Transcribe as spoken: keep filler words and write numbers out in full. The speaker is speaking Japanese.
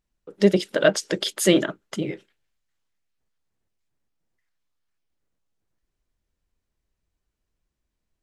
出てきたらちょっときついなっていう。